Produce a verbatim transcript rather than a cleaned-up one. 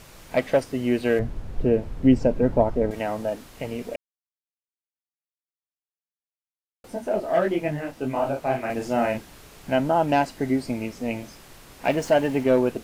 I trust the user to reset their clock every now and then anyway. Since I was already going to have to modify my design, and I'm not mass producing these things, I decided to go with a